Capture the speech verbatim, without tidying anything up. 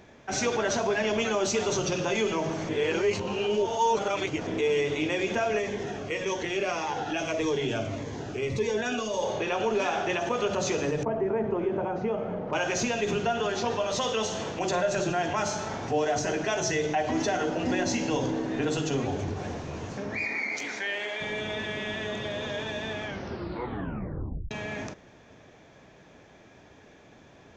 Nació por allá por el año mil novecientos ochenta y uno, el ritmo eh, inevitable es lo que era la categoría. Eh, estoy hablando de la murga de las cuatro estaciones, de Falta y Resto y esta canción, para que sigan disfrutando del show con nosotros. Muchas gracias una vez más por acercarse a escuchar un pedacito de los ocho de Moco.